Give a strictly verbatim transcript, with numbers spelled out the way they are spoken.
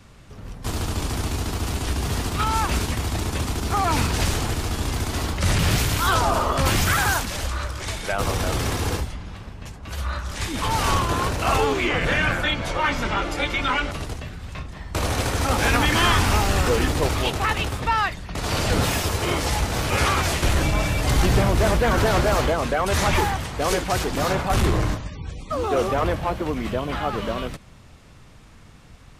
Down on them. Oh, you dare think twice about taking on. Enemy mark! Incoming spot! Down, down, down, down, down, down, down in pocket, down in pocket, down in pocket. Yo, down in pocket with me, down in pocket, down in.